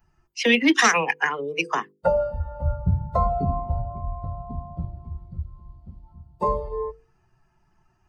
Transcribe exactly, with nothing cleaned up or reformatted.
ชีวิตที่พังอ่ะเอางี้ดีกว่า